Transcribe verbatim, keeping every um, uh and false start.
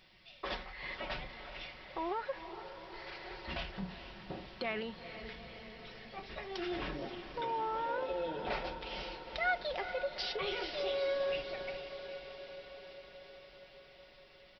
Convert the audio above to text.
Oh. Daddy. Oh. Doggy, I'm gonna cheat you.